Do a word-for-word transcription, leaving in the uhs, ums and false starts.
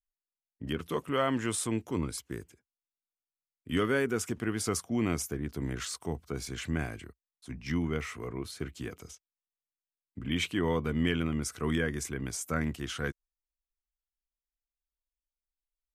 Girtuoklių amžių sunku nuspėti. Jo veidas, kaip ir visas kūnas, tarytum išskobtas iš medžio, sudžiūvęs, švarus ir kietas. Blyški oda mėlynomis kraujagyslėmis tankiai šai.